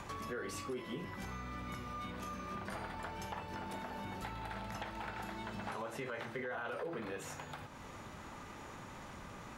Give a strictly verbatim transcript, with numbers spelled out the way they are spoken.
very squeaky. Now let's see if I can figure out how to open this.